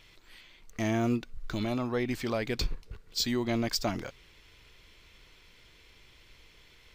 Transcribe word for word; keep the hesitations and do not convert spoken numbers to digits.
and comment and rate if you like it. See you again next time, guys.